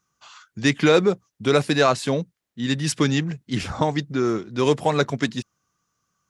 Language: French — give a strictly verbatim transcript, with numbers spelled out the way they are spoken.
des clubs, de la fédération. Il est disponible, il a envie de, de reprendre la compétition.